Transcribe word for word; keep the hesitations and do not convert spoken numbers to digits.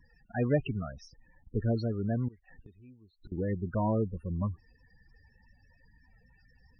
I recognized, because I remembered that he was to wear the garb of a monk.